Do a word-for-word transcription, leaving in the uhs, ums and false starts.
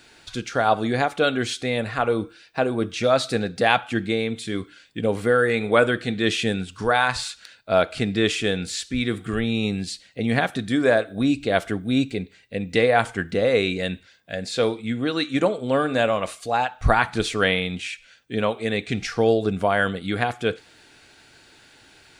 to travel. You have to understand how to how to adjust and adapt your game to, you know, varying weather conditions, grass uh, conditions, speed of greens, and you have to do that week after week and and day after day. And and so you really you don't learn that on a flat practice range, you know, in a controlled environment. You have to